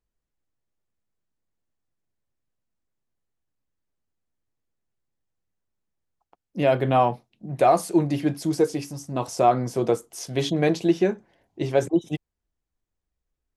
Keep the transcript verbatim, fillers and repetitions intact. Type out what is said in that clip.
Ja, genau. Das und ich würde zusätzlich noch sagen, so das Zwischenmenschliche. Ich weiß nicht, wie